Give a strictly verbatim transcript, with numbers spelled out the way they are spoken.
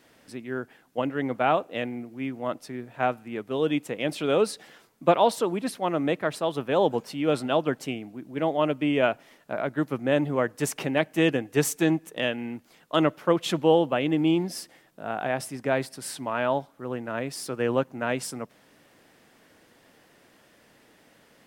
that you're wondering about, and we want to have the ability to answer those. But also, we just want to make ourselves available to you as an elder team. We, we don't want to be a, a group of men who are disconnected and distant and unapproachable by any means. Uh, I ask these guys to smile really nice so they look nice and